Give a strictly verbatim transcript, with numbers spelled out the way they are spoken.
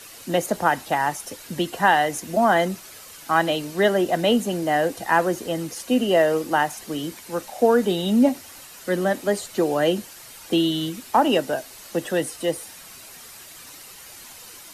missed a podcast because, one, on a really amazing note, I was in studio last week recording Relentless Joy, the audiobook, which was just